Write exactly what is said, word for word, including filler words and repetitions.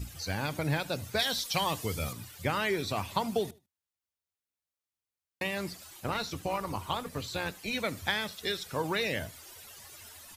Zapp and had the best talk with him. Guy is a humble man, and I support him one hundred percent even past his career.